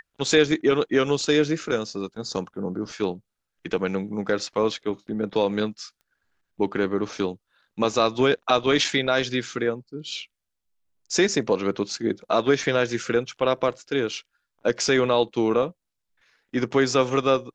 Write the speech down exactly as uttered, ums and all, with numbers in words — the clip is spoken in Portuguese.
Não sei as, eu, eu não sei as diferenças, atenção, porque eu não vi o filme. E também não, não quero spoilers, que eu eventualmente vou querer ver o filme. Mas há dois, há dois finais diferentes. Sim, sim, podes ver tudo seguido. Há dois finais diferentes para a parte três. A que saiu na altura e depois a verdade,